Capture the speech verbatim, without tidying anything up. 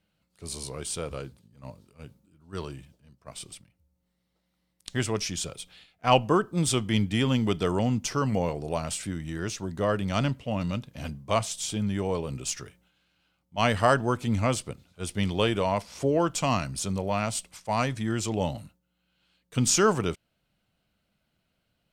Because as I said, I you know I, it really impresses me. Here's what she says. Albertans have been dealing with their own turmoil the last few years regarding unemployment and busts in the oil industry. My hardworking husband has been laid off four times in the last five years alone. Conservatives